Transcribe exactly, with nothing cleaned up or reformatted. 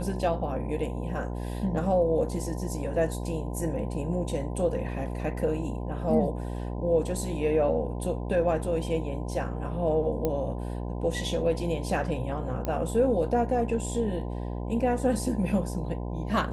就是教华语有点遗憾、嗯、然后我其实自己有在经营自媒体，目前做的也还还可以，然后我就是也有做对外做一些演讲，然后我博士学位今年夏天也要拿到，所以我大概就是应该算是没有什么遗憾。